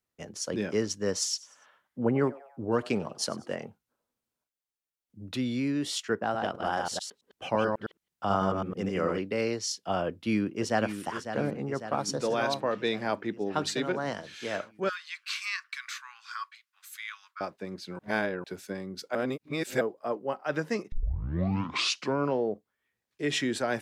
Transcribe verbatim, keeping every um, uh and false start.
It's like, Yeah. is this when you're working on something do you strip out that last part, um, in the early days? Uh, do you is that a factor in your process The at last all? part being how people How it's receive gonna it? land, yeah. Well, you can't control how people feel about things and react to things. I mean, you know, uh, one, uh, the thing, external issues I